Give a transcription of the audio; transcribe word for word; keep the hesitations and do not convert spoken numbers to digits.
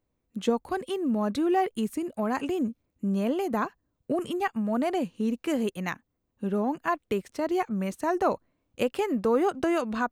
ᱡᱚᱠᱷᱚᱱ ᱤᱧ ᱢᱚᱰᱤᱭᱩᱞᱟᱨ ᱤᱥᱤᱱ ᱚᱲᱟᱜ ᱞᱤᱧ ᱧᱮᱞ ᱞᱮᱫᱟ ᱩᱱ ᱤᱧᱟᱹᱜ ᱢᱚᱱᱮᱨᱮ ᱦᱤᱨᱠᱟᱹ ᱦᱮᱡ ᱮᱱᱟ ᱾ ᱨᱚᱝ ᱟᱨ ᱴᱮᱠᱥᱪᱟᱨ ᱨᱮᱭᱟᱜ ᱢᱮᱥᱟᱞ ᱫᱚ ᱮᱠᱷᱮᱱ ᱫᱚᱭᱚᱜ ᱫᱚᱭᱚᱜ ᱵᱷᱟᱵ